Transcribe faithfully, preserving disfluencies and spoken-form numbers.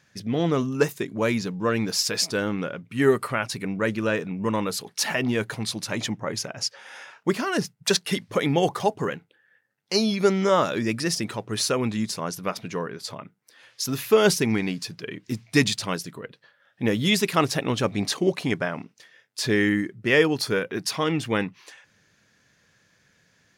these monolithic ways of running the system that are bureaucratic and regulated and run on a sort of ten-year consultation process, we kind of just keep putting more copper in, even though the existing copper is so underutilized the vast majority of the time. So the first thing we need to do is digitize the grid. You know, use the kind of technology I've been talking about to be able to, at times when